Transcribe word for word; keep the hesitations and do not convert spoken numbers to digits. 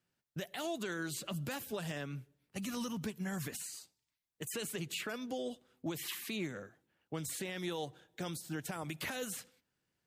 the elders of Bethlehem, they get a little bit nervous. It says they tremble with fear when Samuel comes to their town because